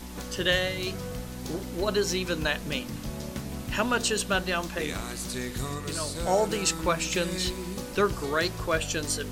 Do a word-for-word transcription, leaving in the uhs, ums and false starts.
today, what does even that mean? How much is my down payment? You know, all these questions, they're great questions that